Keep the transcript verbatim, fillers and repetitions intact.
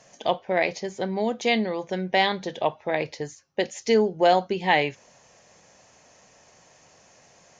operators are more general than bounded operators, but still well behaved.